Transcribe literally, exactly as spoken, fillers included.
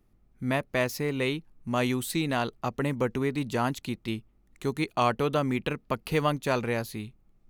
ਮੈਂ ਪੈਸੇ ਲਈ ਮਾਯੂਸੀ ਨਾਲ ਆਪਣੇ ਬਟੂਏ ਦੀ ਜਾਂਚ ਕੀਤੀ ਕਿਉਂਕਿ ਆਟੋ ਦਾ ਮੀਟਰ ਪੱਖੇ ਵਾਂਗ ਚੱਲ ਰਿਹਾ ਸੀ।